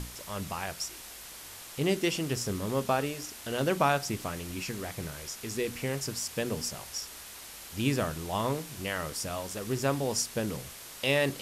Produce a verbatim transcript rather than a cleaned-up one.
on biopsy. In addition to psammoma bodies, another biopsy finding you should recognize is the appearance of spindle cells. These are long, narrow cells that resemble a spindle, and